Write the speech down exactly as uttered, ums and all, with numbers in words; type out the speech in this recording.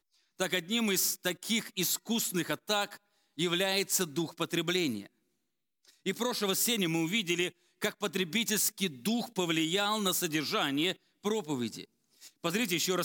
Так одним из таких искусных атак является дух потребления. И в прошлом воскресенье мы увидели, как потребительский дух повлиял на содержание проповеди. Посмотрите еще раз